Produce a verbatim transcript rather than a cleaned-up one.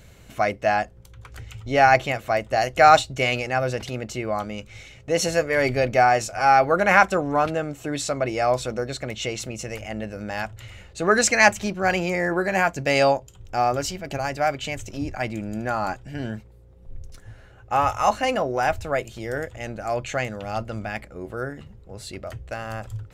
Fight that. Yeah, I can't fight that. Gosh dang it. Now there's a team of two on me. This isn't very good, guys. Uh, we're going to have to run them through somebody else, or they're just going to chase me to the end of the map. So we're just going to have to keep running here. We're going to have to bail. Uh, let's see if I can. I, do I have a chance to eat? I do not. Hmm. Uh, I'll hang a left right here, and I'll try and rod them back over. We'll see about that.